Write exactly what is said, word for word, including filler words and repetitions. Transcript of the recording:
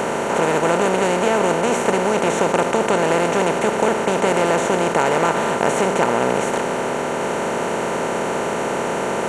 due milioni di euro distribuiti soprattutto nelle regioni più colpite del Sud Italia, ma sentiamo la Ministra.